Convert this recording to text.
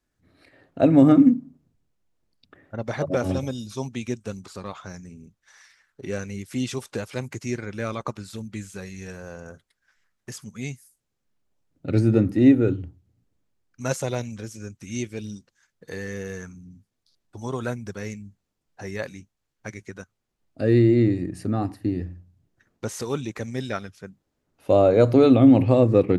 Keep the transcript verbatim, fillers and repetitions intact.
المهم. انا بحب افلام آه، الزومبي جدا بصراحة يعني. يعني في شفت افلام كتير ليها علاقة بالزومبي زي آه، اسمه ايه، ريزيدنت ايفل. مثلا ريزيدنت ايفل، تومورو لاند باين، هيقلي حاجة كده. اي اي سمعت فيه. بس قول لي كمل لي عن الفيلم. فيا طويل العمر هذا